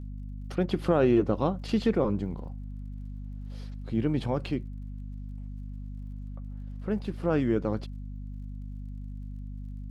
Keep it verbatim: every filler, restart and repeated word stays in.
프렌치 프라이에다가 치즈를 얹은 거. 그 이름이 정확히 프렌치 프라이 위에다가